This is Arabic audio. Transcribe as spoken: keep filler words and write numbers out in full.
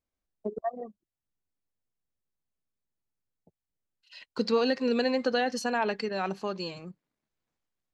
كنت بقولك ندمان ان انت ضيعت سنة على كده على فاضي يعني.